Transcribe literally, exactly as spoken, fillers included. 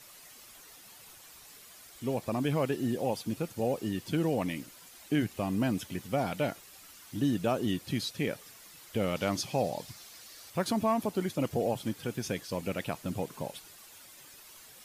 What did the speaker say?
Låtarna vi hörde i avsnittet var i turordning: Utan mänskligt värde, Lida i tysthet, Dödens hav. Tack som fan för att du lyssnade på avsnitt trettiosex av Döda katten podcast.